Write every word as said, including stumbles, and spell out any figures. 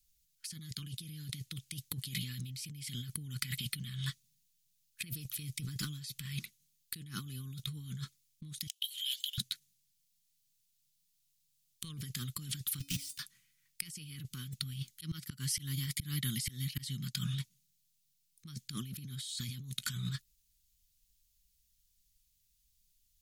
Sanat oli kirjoitettu tikkukirjaimin sinisellä kuulokärkikynällä. Rivit viettivät alaspäin. Kynä oli ollut huono, mustettu urantunut. Polvet alkoivat vapista. Käsi herpaantui ja matkakassi läjähti raidalliselle räsymatolle. Matto oli vinossa ja mutkalla.